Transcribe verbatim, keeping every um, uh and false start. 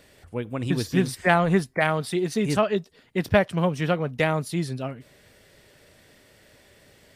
when he his, was his down his down season. It's it's, it's it's Patrick Mahomes. You're talking about down seasons, aren't you?